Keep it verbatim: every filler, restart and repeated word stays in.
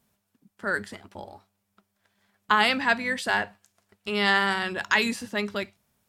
for example, I am heavier set, and I used to think, like,